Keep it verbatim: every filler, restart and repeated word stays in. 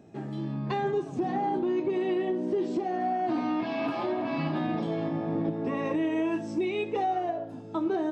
And the sand begins to shine. Did it sneak up on the